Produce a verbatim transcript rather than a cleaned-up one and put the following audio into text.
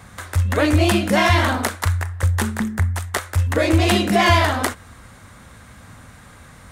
Bring me down. Bring me down.